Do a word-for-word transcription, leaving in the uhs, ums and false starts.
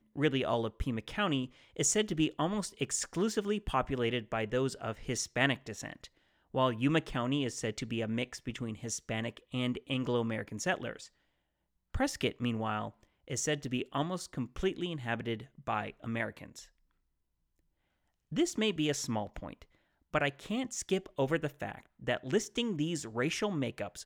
really all of Pima County, is said to be almost exclusively populated by those of Hispanic descent, while Yuma County is said to be a mix between Hispanic and Anglo-American settlers. Prescott, meanwhile, is said to be almost completely inhabited by Americans. This may be a small point, but I can't skip over the fact that listing these racial makeups